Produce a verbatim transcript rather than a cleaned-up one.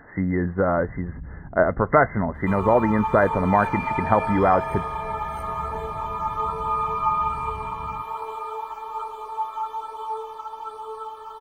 She is uh, she's a professional. She knows all the insights on the market. She can help you out to